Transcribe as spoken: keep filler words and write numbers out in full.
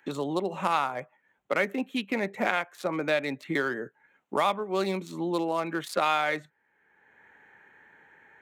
is a little high, but I think he can attack some of that interior. Robert Williams is a little undersized,